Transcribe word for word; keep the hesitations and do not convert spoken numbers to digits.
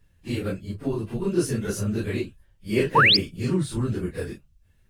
தேவன் இப்போது புகுந்து சென்ற சந்துகளில் ஏற்கனவே இருள் சூழ்ந்து விட்டது.